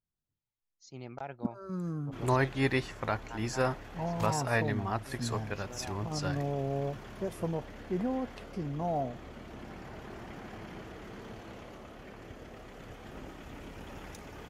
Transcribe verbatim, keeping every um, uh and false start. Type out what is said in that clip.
Sin embargo, neugierig fragt Lisa, was eine Matrix-Operation sei. で、その医療機器の